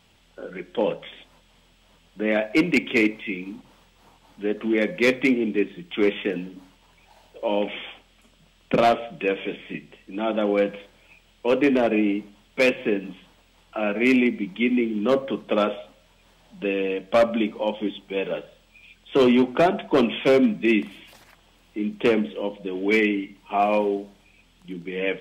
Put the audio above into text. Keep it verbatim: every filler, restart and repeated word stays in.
reports, they are indicating that we are getting in the situation of trust deficit. In other words, ordinary persons are really beginning not to trust the public office bearers. So you can't confirm this in terms of the way how you behave.